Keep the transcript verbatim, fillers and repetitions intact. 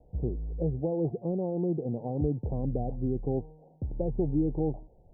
troops, as well as unarmored and armored combat vehicles, special vehicles,